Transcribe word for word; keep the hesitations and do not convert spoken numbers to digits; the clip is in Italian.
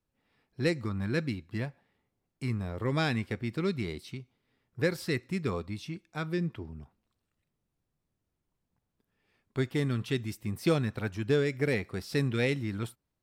Leggo nella Bibbia, in Romani capitolo dieci, versetti dodici a ventuno. Poiché non c'è distinzione tra giudeo e greco, essendo egli lo,